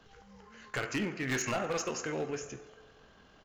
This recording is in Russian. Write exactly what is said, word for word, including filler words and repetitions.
Картинки, весна в Ростовской области.